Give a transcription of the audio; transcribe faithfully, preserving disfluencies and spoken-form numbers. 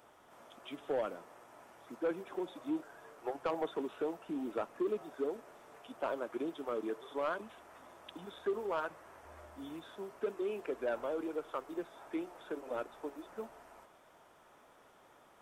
de fora. Então a gente conseguiu montar uma solução que usa a televisão, que está na grande maioria dos lares, e o celular. E isso também, quer dizer, a maioria das famílias tem um celular disponível.